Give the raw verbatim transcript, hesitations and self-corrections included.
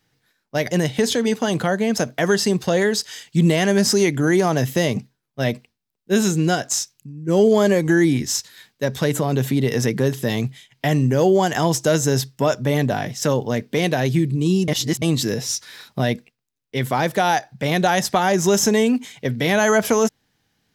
Like in the history of me playing card games, I've ever seen players unanimously agree on a thing. Like this is nuts. No one agrees that Play Till Undefeated is a good thing, and no one else does this but Bandai. So like Bandai, you need to change this. Like if I've got Bandai spies listening, if Bandai reps are listening,